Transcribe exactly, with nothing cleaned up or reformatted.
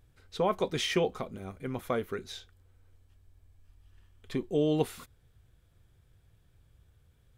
So I've got this shortcut now in my favourites to all of